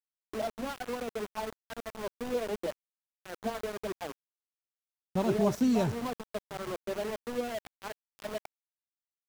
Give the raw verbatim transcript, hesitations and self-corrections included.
الأبناء الولد الحي أنا وصية رجع أبناء الولد الحي صارت وصية الوصية